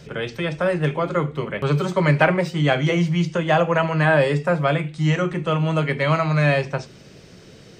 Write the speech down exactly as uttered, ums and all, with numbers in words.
Pero esto ya está desde el cuatro de octubre. Vosotros comentarme si habíais visto ya alguna moneda de estas, ¿vale? Quiero que todo el mundo que tenga una moneda de estas